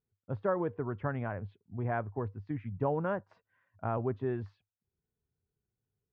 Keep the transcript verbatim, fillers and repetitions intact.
Let's start with the returning items. We have, of course, the sushi donut, uh, which is